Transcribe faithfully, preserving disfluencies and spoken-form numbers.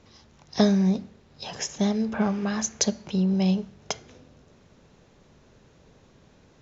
An example must be made.